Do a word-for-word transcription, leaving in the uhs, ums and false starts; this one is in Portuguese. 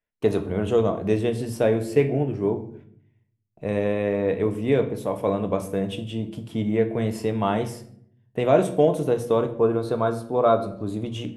Quer dizer, o primeiro jogo não, desde antes de sair o segundo jogo, é, eu via o pessoal falando bastante de que queria conhecer mais. Tem vários pontos da história que poderiam ser mais explorados, inclusive de